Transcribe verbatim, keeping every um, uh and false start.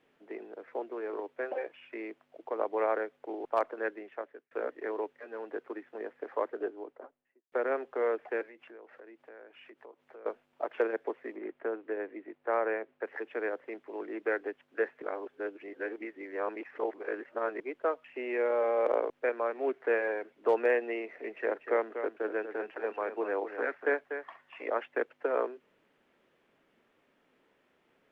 din fonduri europene și cu colaborare cu parteneri din șase țări europene unde turismul este foarte dezvoltat. Sperăm că serviciile oferite și tot acele posibilități de vizitare, petrecerea timpului liber, deci destilarea de vizivi, Bistro, Vita și uh, pe mai multe domenii încercăm să prezentăm cele mai bune oferte și așteptăm